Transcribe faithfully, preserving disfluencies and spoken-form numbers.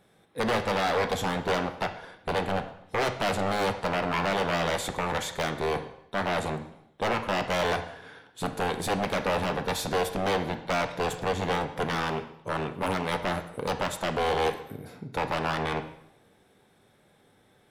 edeltävää uutisointia, mutta jotenkin olettaisin niin, että varmaan välivaaleissa kongressi kääntyy takaisin demokraateille. Sitten se, mikä toisaalta tässä tietysti mietityttää, että jos presidenttinä on, on vähän epä, epästabiili tota noin, niin